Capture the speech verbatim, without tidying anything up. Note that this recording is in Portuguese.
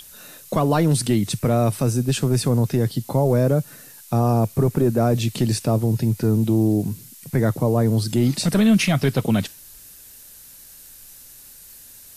com a Lionsgate para fazer, deixa eu ver se eu anotei aqui qual era a propriedade que eles estavam tentando pegar com a Lionsgate. Mas também não tinha treta com o Netflix.